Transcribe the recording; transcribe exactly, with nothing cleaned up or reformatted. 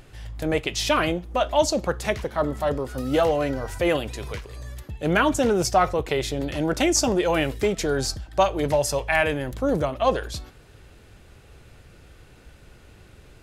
to make it shine, but also protect the carbon fiber from yellowing or failing too quickly. It mounts into the stock location and retains some of the O E M features, but we've also added and improved on others.